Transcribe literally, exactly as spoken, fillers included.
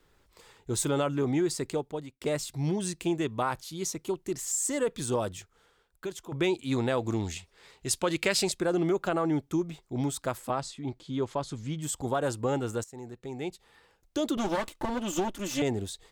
Eu sou Leonardo Leomil, esse aqui é o podcast Música em Debate e esse aqui é o terceiro episódio, Kurt Cobain e o Neo Grunge. Esse podcast é inspirado no meu canal no YouTube, o Música Fácil, em que eu faço vídeos com várias bandas da cena independente, tanto do rock como dos outros gêneros.